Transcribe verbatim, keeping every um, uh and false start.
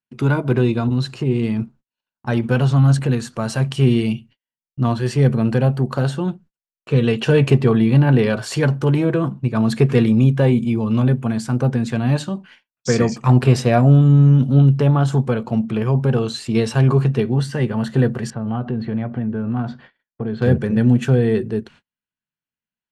cultura, pero digamos que hay personas que les pasa que, no sé si de pronto era tu caso, que el hecho de que te obliguen a leer cierto libro, digamos que te limita y, y vos no le pones tanta atención a eso, Sí, pero sí. aunque sea un, un tema súper complejo, pero si es algo que te gusta, digamos que le prestas más atención y aprendes más. Por eso depende mucho de, de